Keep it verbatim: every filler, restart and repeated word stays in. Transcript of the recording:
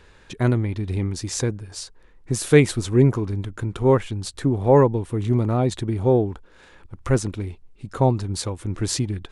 animated him as he said this. His face was wrinkled into contortions too horrible for human eyes to behold, but presently he calmed himself and proceeded.